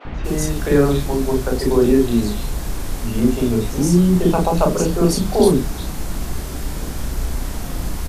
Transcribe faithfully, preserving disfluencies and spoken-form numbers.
criar uma categoria de, de itens assim e tentar passar para as pessoas cinco cores.